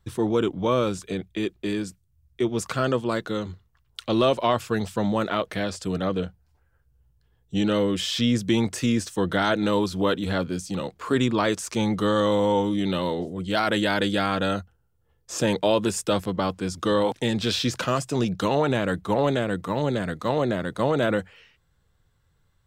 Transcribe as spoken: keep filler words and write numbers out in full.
for what it was, and it is, it was kind of like a, a love offering from one outcast to another. You know, she's being teased for God knows what. You have this, you know, pretty light-skinned girl, you know, yada, yada, yada, saying all this stuff about this girl. And just she's constantly going at her, going at her, going at her, going at her, going at her.